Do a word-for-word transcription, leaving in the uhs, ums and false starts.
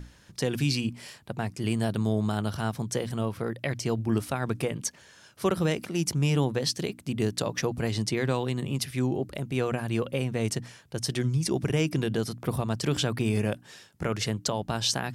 Televisie, dat maakt Linda de Mol maandagavond tegenover R T L Boulevard bekend. Vorige week liet Merel Westrik, die de talkshow presenteerde, al in een interview op N P O Radio één weten dat ze er niet op rekende dat het programma terug zou keren. Producent Talpa staakte